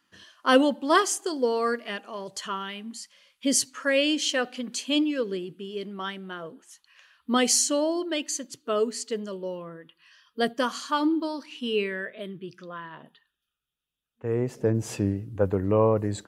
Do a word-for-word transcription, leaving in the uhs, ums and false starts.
I will bless the Lord at all times. His praise shall continually be in my mouth. My soul makes its boast in the Lord. Let the humble hear and be glad. Taste and see that the Lord is good.